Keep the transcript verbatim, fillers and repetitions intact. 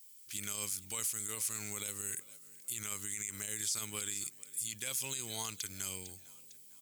you know, if boyfriend, girlfriend, whatever, you know, if you're going to get married to somebody, you definitely want to know